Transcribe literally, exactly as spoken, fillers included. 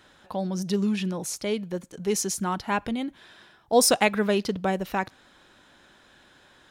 almost delusional state that this is not happening. Also aggravated by the fact